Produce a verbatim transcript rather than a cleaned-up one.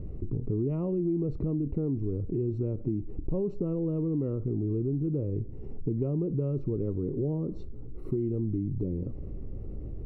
people. The reality we must come to terms with is that the post nine eleven American we live in today, the government does whatever it wants. Freedom be damned.